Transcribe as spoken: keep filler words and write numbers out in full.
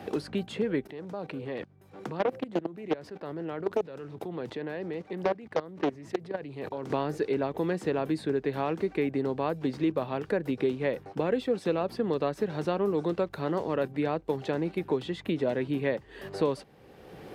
उसकी छह विकेटें बाकी हैं। भारत की जनूबी रियासत तमिलनाडु के दारुल हुकूमत चेन्नई में इमदादी काम तेजी से जारी हैं और बाज़ इलाकों में सैलाबी सूरत हाल के कई दिनों बाद बिजली बहाल कर दी गई है। बारिश और सैलाब से मुतासिर हजारों लोगों तक खाना और अद्वियात पहुंचाने की कोशिश की जा रही है। सौ